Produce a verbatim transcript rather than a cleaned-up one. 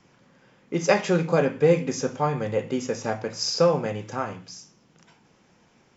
It's actually quite a big disappointment that this has happened so many times.